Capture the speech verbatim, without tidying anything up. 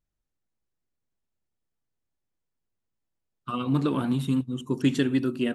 हाँ मतलब हनी सिंह ने उसको फीचर भी तो किया